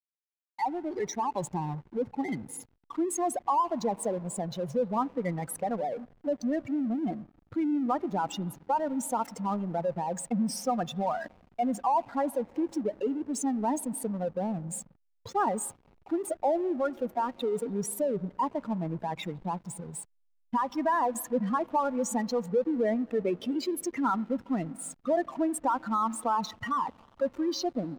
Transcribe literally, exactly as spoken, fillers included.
Elevator travel style with Quince. Quince has all the jet-setting essentials you'll want for your next getaway, like European linen, premium luggage options, buttery soft Italian leather bags, and so much more. And is all priced at fifty to eighty percent less than similar brands. Plus, Quince only works with factories that use safe and ethical manufacturing practices. Pack your bags with high-quality essentials you'll be wearing for vacations to come with Quince. Go to quince.com slash pack for free shipping